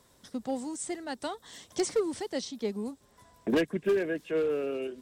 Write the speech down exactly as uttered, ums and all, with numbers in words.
Parce que pour vous, c'est le matin. Qu'est-ce que vous faites à Chicago ? Eh bien, écoutez, avec euh,